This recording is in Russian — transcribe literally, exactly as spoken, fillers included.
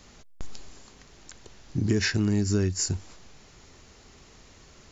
бешеные зайцы